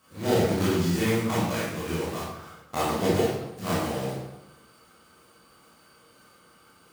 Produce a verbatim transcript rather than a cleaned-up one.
もう本当に事前販売のようなあのほぼあの